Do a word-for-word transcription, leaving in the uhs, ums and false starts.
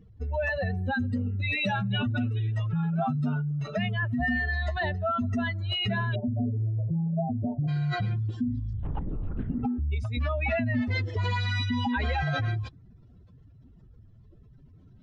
Puedes algún día me ha perdido una rosa, ven a hacerme compañía. Y si no vienes, allá